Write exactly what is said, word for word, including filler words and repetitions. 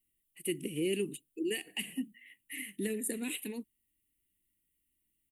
هتديها له مش لأ لو سمحت ممكن